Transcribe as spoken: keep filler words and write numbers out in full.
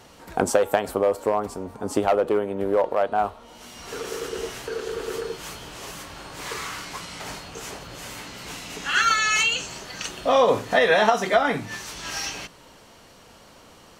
and say thanks for those drawings and, and see how they're doing in New York right now. Hi! Oh, hey there, how's it going?